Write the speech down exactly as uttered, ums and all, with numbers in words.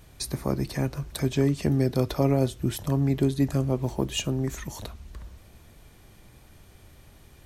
استفاده کردم تا جایی که مدادها را از دوستان می‌دزدیدم و به خودشان می‌فروختم.